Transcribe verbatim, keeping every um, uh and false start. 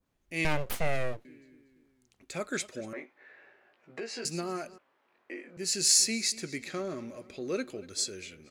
And to Tucker's point, this is not, this has ceased to become a political decision.